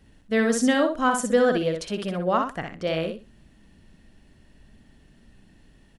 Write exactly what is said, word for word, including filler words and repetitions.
There was no possibility of taking a walk that day.